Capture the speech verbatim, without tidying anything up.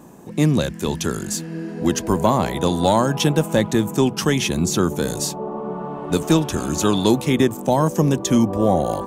inlet filters, which provide a large and effective filtration surface. The filters are located far from the tube wall